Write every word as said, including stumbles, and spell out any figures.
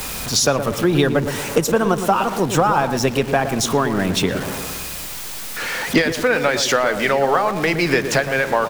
to settle for three here, but it's been a methodical drive as they get back in scoring range here. Yeah, it's been a nice drive. You know, around maybe the ten minute mark